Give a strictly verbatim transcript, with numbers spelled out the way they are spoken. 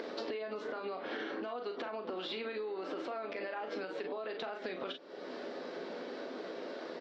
što jednostavno da odu tamo da uživaju sa svojom generacijom, da se bore časno i pošteno.